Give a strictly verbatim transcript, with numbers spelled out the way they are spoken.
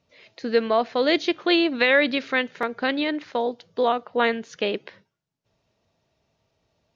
to the morphologically very different Franconian fault block landscape.